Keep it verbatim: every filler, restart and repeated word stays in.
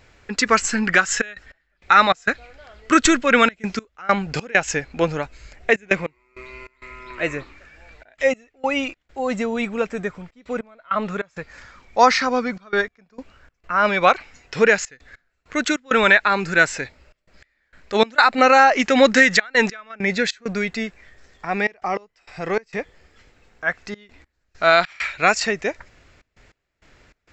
Twenty percent গাছে আম আছে, প্রচুর পরিমাণে কিন্তু আম ধরে আছে বন্ধুরা। এই যে দেখুন, এই যে এই যে ওই ওই যে ওইগুলাতে দেখুন কি পরিমাণ আম ধরে আছে। অস্বাভাবিকভাবে কিন্তু আম এবার ধরে আছে, প্রচুর পরিমাণে আম ধরে আছে। তো বন্ধুরা আপনারা ইতোমধ্যেই জানেন যে আমার নিজস্ব দুইটি আমের আড়ত রয়েছে, একটি রাজশাহীতে